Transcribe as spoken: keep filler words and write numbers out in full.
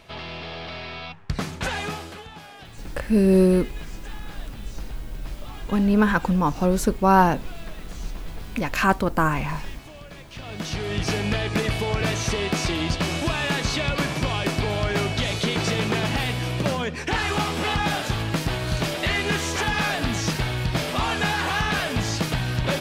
คือวันนี้มาหาคุณหมอเพราะรู้สึกว่าอยากฆ่าตัวตายค่ะ